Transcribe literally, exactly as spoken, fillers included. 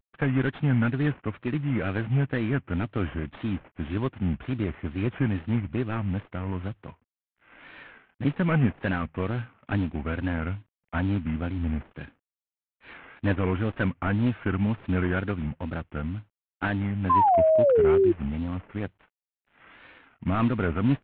Každoročně na dvě stovky lidí a vezměte jet na to, že číst životní příběh většiny z nich by vám nestálo za to. Nejsem ani senátor, ani guvernér, ani bývalý ministr. Nezaložil jsem ani firmu s miliardovým obratem, ani neziskovku, která by změnila svět. Mám dobré zaměstnání